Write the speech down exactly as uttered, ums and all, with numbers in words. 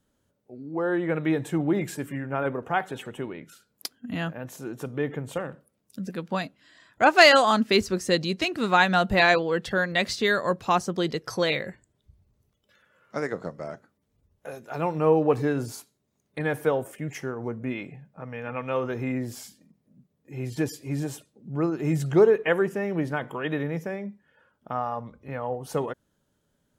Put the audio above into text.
where are you going to be in two weeks if you're not able to practice for two weeks? Yeah. And it's, it's a big concern. That's a good point. Raphael on Facebook said, do you think Vavae Malepeai will return next year or possibly declare? I think he'll come back. I don't know what his N F L future would be. I mean, I don't know that he's he's just he's just really he's good at everything, but he's not great at anything. Um, you know, so